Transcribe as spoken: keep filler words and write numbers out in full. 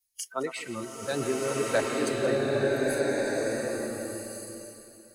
Connection then generally practiced by